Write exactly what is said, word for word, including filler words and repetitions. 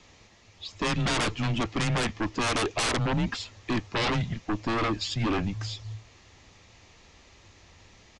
Stella raggiunge prima il potere Harmonix e poi il potere Sirenix.